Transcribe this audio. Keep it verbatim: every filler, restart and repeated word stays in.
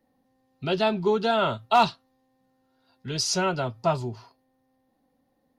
Madame Gaudin Ah ! le sein d'un pavot.